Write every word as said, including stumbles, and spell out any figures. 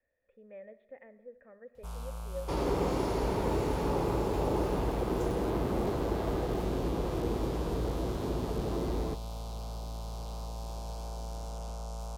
He managed to end his conversation with you.